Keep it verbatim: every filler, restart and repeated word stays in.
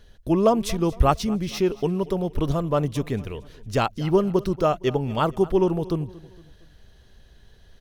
কোল্লাম ছিল প্রাচীন বিশ্বের অন্যতম প্রধান বাণিজ্য কেন্দ্র, যা ইবন বতুতা এবং মার্কো পোলোর মতো